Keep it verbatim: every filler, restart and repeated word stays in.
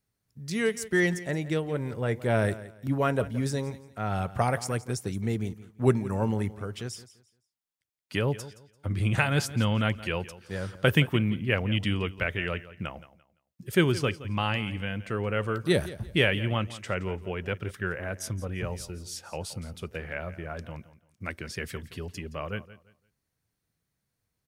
Do you experience any guilt when, like, uh, you wind up using uh, products like this that you maybe wouldn't normally purchase? Guilt? I'm being honest. No, not guilt. Yeah. But I think when, yeah, when you do look back at it, you're like, no. If it was like my event or whatever, yeah, yeah, you want to try to avoid that. But if you're at somebody else's house and that's what they have, yeah, I don't, I'm not going to say I feel guilty about it.